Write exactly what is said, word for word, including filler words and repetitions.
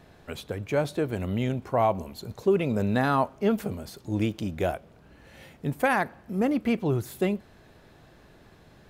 digestive and immune problems, including the now infamous leaky gut. In fact, many people who think